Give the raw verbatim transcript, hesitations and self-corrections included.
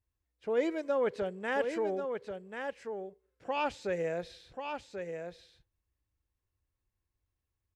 So even though it's a natural, so even though it's a natural process, process,